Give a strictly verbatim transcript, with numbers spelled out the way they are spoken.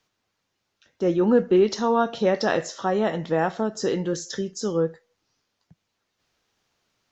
Der junge Bildhauer kehrte als freier Entwerfer zur Industrie zurück.